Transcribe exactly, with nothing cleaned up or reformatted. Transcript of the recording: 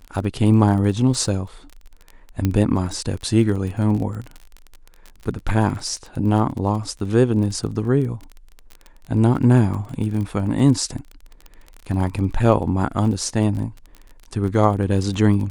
I became my original self and bent my steps eagerly homeward. But the past had not lost the vividness of the real, and not now, even for an instant, can I compel my understanding to regard it as a dream.